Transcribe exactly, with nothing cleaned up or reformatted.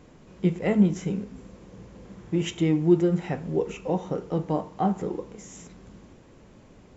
if anything, which they wouldn't have watched or heard about otherwise.